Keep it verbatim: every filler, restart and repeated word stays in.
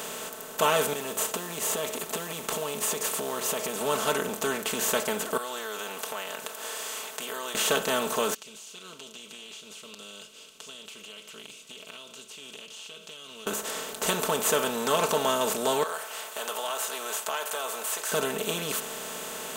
five minutes, thirty seconds, thirty point six four seconds, one hundred thirty-two seconds earlier than planned. The early shutdown caused considerable deviations from the planned trajectory. The altitude at shutdown was ten point seven nautical miles lower, and the velocity was five thousand six hundred eighty